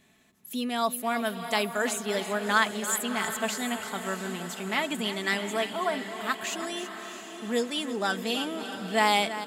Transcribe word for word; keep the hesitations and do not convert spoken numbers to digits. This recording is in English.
female form of diversity. Like, we're not used to seeing that, especially in a cover of a mainstream magazine. And I was like, oh, I'm actually really loving that